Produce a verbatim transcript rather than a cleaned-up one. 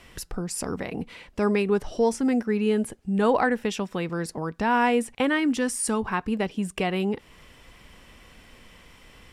per serving. They're made with wholesome ingredients, no artificial flavors or dyes, and I'm just so happy that he's getting